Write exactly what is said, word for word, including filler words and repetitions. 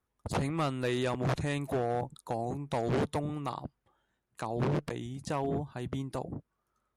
請問你有無聽過港島東南九比洲喺邊度